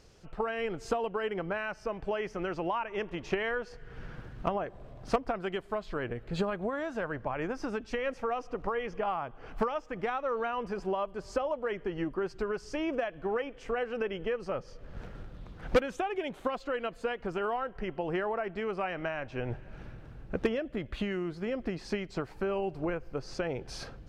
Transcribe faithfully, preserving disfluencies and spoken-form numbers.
praying and celebrating a mass someplace and there's a lot of empty chairs, I'm like, sometimes I get frustrated because you're like, where is everybody? This is a chance for us to praise God, for us to gather around His love, to celebrate the Eucharist, to receive that great treasure that He gives us. But instead of getting frustrated and upset because there aren't people here, what I do is I imagine that the empty pews, the empty seats are filled with the saints